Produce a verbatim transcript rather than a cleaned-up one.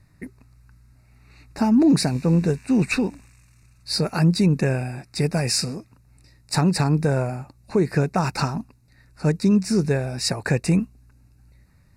他梦想中的住处是安静的接待室、长长的会客大堂和精致的小客厅。